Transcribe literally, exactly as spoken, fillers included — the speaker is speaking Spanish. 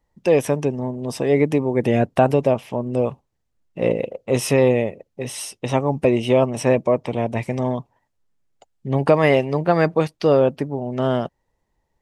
Interesante, no, no sabía que tipo que tenía tanto trasfondo eh, ese, es, esa competición, ese deporte. La verdad es que no, nunca me, nunca me he puesto a ver tipo una